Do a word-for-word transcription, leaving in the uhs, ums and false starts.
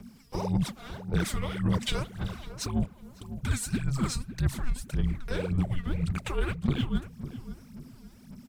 and if an eye rupture. So this is a different thing that the women try to play with.